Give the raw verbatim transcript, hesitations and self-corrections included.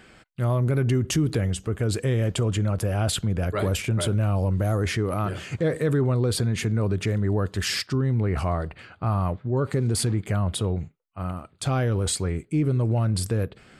Now, I'm going to do two things because, A, I told you not to ask me that right, question, right. so now I'll embarrass you. Uh, yeah. Everyone listening should know that Jamie worked extremely hard, uh, working the city council uh, tirelessly, even the ones that